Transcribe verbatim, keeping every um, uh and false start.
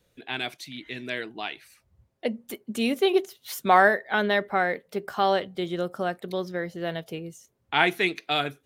an N F T in their life. Do you think it's smart on their part to call it digital collectibles versus N F Ts? I think uh,